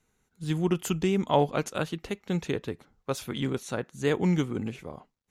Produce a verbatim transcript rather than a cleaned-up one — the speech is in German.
Sie wurde zudem auch als Architektin tätig, was für ihre Zeit sehr ungewöhnlich war.